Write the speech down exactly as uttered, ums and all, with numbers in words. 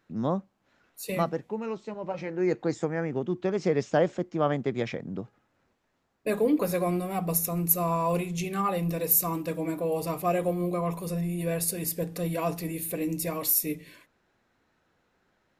ma Sì. per come lo stiamo facendo io e questo mio amico tutte le sere sta effettivamente piacendo. Beh, comunque secondo me è abbastanza originale e interessante come cosa, fare comunque qualcosa di diverso rispetto agli altri, differenziarsi.